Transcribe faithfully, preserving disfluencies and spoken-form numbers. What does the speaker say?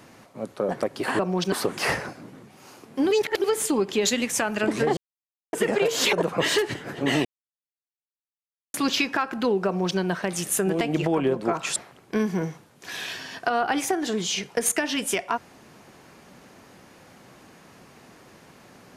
Это таких можно... высоких. Ну, не высокие же, Александр Андреевич. Запрещено. В случае, как долго можно находиться на таких каблуках? Не более двух часов. Александр Ильич, скажите, а